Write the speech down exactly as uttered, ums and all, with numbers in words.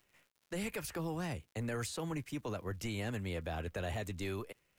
the hiccups go away. And there were so many people that were DMing me about it that I had to do